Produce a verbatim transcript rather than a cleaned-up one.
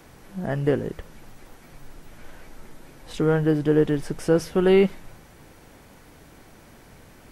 and delete. Student is deleted successfully.